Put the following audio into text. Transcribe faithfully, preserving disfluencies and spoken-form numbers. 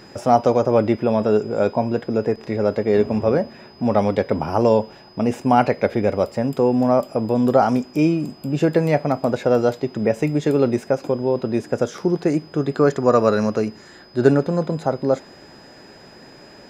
স্নাতক অথবা ডিপ্লোমাতে কমপ্লিট করলে তেত্রিশ হাজার টাকা এরকমভাবে মোটামুটি একটা ভালো মানে স্মার্ট একটা ফিগার পাচ্ছেন। তো বন্ধুরা আমি এই বিষয়টা নিয়ে এখন আপনাদের সাথে জাস্ট একটু বেসিক বিষয়গুলো ডিসকাস করব। তো ডিসকাসের শুরুতে একটু রিকোয়েস্ট বরাবরের মতোই, যদি নতুন নতুন সার্কুলার